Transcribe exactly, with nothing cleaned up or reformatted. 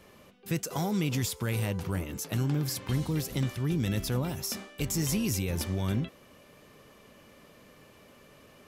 Fits all major spray head brands and removes sprinklers in three minutes or less. It's as easy as one,